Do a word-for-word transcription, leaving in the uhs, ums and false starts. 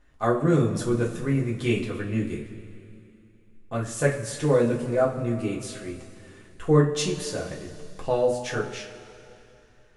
Our rooms were the three in the gate over Newgate. On the second story, looking up Newgate Street, toward Cheapside and Paul's Church.